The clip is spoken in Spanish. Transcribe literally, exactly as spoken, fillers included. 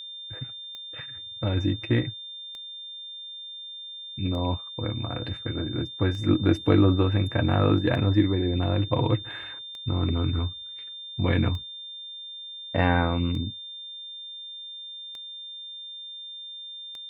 Así que, no, fue madre, pero después, después los dos encanados ya no sirve de nada el favor. No, no, no. Bueno, am,